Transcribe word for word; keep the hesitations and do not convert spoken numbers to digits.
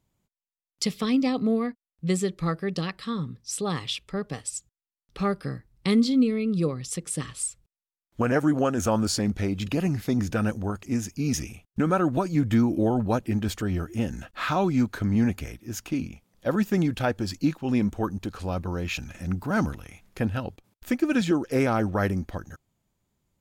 To find out more, visit parker.com slash purpose. Parker, engineering your success. When everyone is on the same page, getting things done at work is easy. No matter what you do or what industry you're in, how you communicate is key. Everything you type is equally important to collaboration, and Grammarly can help. Think of it as your A I writing partner.